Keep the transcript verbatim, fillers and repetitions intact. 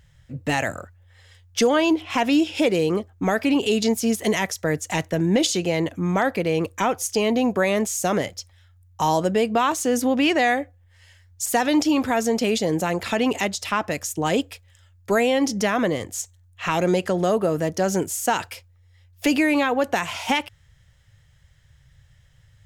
better. Join heavy-hitting marketing agencies and experts at the Michigan Marketing Outstanding Brand Summit. All the big bosses will be there. seventeen presentations on cutting-edge topics like brand dominance, how to make a logo that doesn't suck, figuring out what the heck